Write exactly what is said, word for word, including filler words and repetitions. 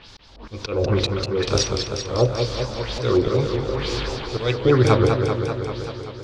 There we go. Right here we have it.